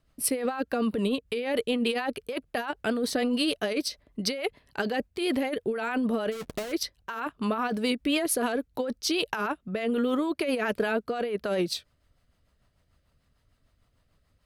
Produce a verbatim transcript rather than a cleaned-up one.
सेवा company air इंडियाक एकटा अनुषंगी अछि जे अगत्ती धरि उड़ान भरैत अछि आ महाद्वीपीय शहर कोच्चि आ बेंगलुरु के यात्रा करैत अछि।